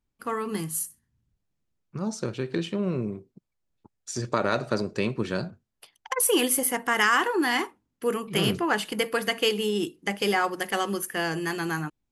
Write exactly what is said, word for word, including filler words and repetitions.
Romance. Nossa, eu achei que eles tinham se separado faz um tempo já. Assim, eles se separaram, né? Por um tempo. Hum, Eu acho que depois daquele, daquele álbum, daquela música Nananana.